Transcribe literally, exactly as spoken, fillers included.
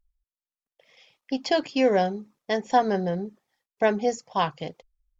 He took Urim and Thummim from his pocket.